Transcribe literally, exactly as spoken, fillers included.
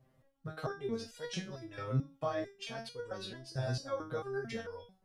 McCartney was affectionately known by Chatswood residents as our Governor General.